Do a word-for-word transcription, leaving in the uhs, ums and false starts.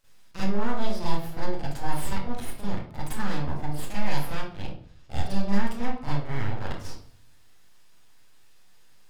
and mortgage that flipped it to a certain extent the time of obscure factory that did not help them very much.